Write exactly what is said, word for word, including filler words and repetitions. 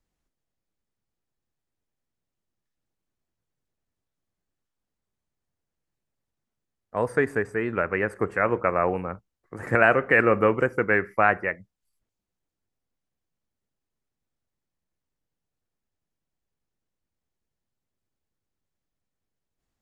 Oh, sí, sí, sí, lo había escuchado cada una. Claro que los nombres se me fallan.